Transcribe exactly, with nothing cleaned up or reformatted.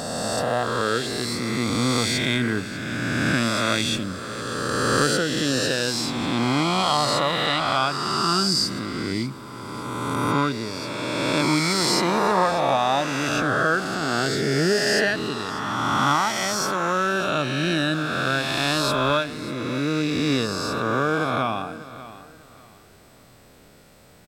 Thirteen says, also, thank God, and when you received the word of God, which you heard from us, you accepted it, not as the word of men, but as what it really is, the word of God.